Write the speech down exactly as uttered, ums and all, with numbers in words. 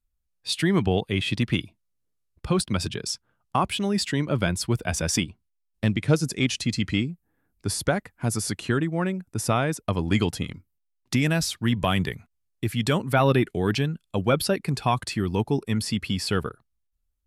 Streamable H T T P. Post messages. Optionally stream events with S S E. And because it's H T T P, the spec has a security warning the size of a legal team. D N S rebinding. If you don't validate origin, a website can talk to your local M C P server.